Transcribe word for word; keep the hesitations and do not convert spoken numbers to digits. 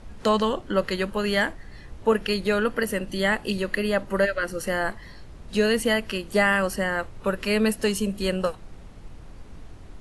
todo lo que yo podía porque yo lo presentía y yo quería pruebas, o sea, yo decía que ya, o sea, ¿por qué me estoy sintiendo